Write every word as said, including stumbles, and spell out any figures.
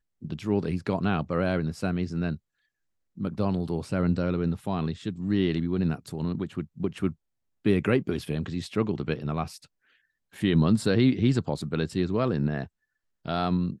the draw that he's got now, Barrera in the semis, and then McDonald or Cerundolo in the final, he should really be winning that tournament, which would which would be a great boost for him because he's struggled a bit in the last few months. So he he's a possibility as well in there. Um,